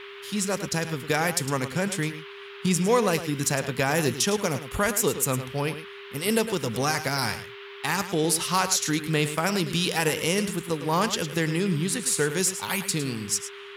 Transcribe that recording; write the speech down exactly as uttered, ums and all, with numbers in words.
He's not the type of guy to run a country. He's more likely the type of guy to choke on a pretzel at some point and end up with a black eye. Apple's hot streak may finally be at an end with the launch of their new music service, iTunes.